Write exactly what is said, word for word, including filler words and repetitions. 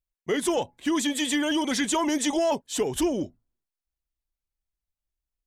没错 ，Q 型机器人用的是胶棉激光，小错误。